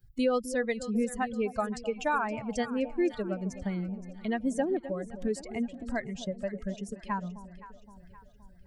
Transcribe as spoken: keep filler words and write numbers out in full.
The old servant to whose hut he had gone to get dry evidently approved of Levin's plan, and of his own accord proposed to enter the partnership by the purchase of cattle.